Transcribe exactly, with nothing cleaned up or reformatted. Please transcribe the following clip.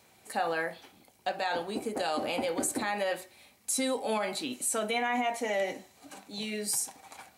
color about a week ago, and it was kind of too orangey. So then I had to use